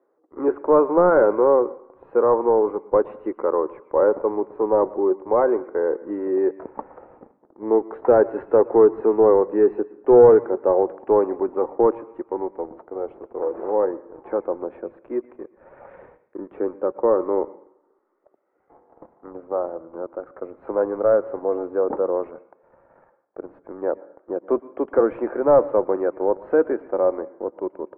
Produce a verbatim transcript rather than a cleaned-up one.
Не сквозная, но все равно уже почти, короче. Поэтому цена будет маленькая. И, ну, кстати, с такой ценой, вот если только там вот кто-нибудь захочет, типа, ну, там, сказать что-то вроде, ой, что там насчет скидки, или что-нибудь такое, ну, не знаю, я так скажу, цена не нравится, можно сделать дороже. В принципе, мне... Нет, тут, тут, короче, ни хрена особо нет. Вот с этой стороны, вот тут вот,